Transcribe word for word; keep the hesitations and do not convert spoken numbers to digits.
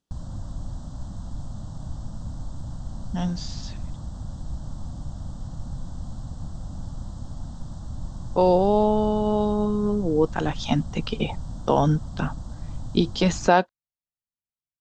En serio. Oh, puta, la gente que es tonta. ¿Y qué saca?